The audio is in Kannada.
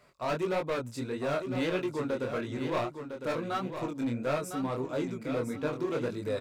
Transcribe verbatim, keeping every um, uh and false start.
ಆದಿಲಾಬಾದ್ ಜಿಲ್ಲೆಯ ನೇರಡಿಗೊಂಡದ ಬಳಿ ಇರುವ ತರ್ನಾನ್ ಖುರ್ದ್ನಿಂದ ಸುಮಾರು ಐದು ಕಿಲೋಮೀಟರ್ ದೂರದಲ್ಲಿದೆ.